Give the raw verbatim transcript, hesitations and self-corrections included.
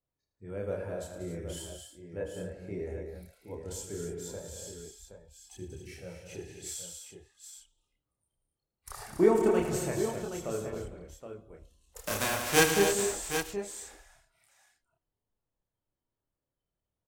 Whoever has ears, let them hear what the Spirit says to the churches. We often make assessments, don't we, about churches, churches.